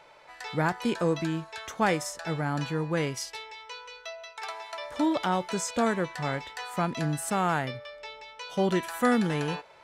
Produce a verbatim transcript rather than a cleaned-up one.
Wrap the obi twice around your waist. Pull out the starter part from inside. Hold it firmly